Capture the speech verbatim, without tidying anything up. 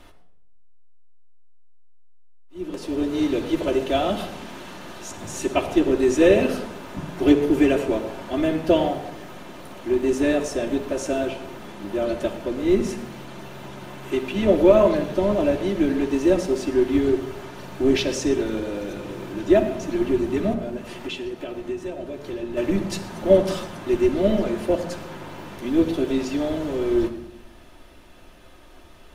Vivre sur une île, vivre à l'écart, c'est partir au désert pour éprouver la foi. En même temps, le désert, c'est un lieu de passage vers la terre promise. Et puis, on voit en même temps, dans la Bible, le désert, c'est aussi le lieu où est chassé le, le diable, c'est le lieu des démons. Et chez les pères du désert, on voit que la lutte contre les démons est forte. Une autre vision... Euh,